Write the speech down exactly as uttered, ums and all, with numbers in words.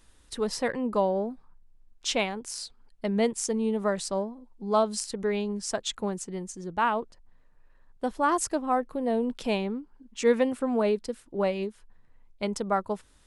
to a certain goal, chance, immense and universal, loves to bring such coincidences about, the flask of Hardquanonne came, driven from wave to wave, into Barkilphedro.